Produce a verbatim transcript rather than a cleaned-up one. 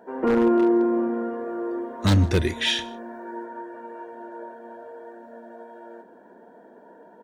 अंतरिक्ष।